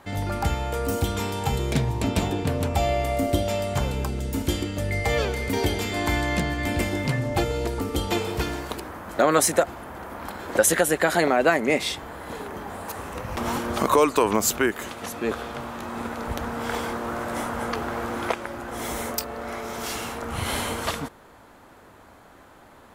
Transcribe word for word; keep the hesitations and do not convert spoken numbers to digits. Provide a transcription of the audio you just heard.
למה לא עשית? תעשה כזה ככה עם הידיים, יש. הכל טוב, מספיק. מספיק.